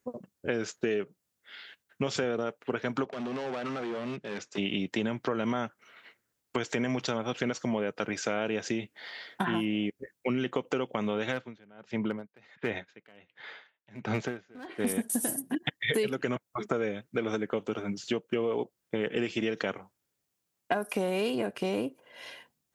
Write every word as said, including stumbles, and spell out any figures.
este, no sé, ¿verdad? Por ejemplo, cuando uno va en un avión este, y tiene un problema, pues tiene muchas más opciones como de aterrizar y así. Ajá. Y un helicóptero cuando deja de funcionar simplemente se, se cae. Entonces, este, sí. Es lo que no me gusta de, de los helicópteros. Entonces yo, yo eh, elegiría el carro. Ok, ok.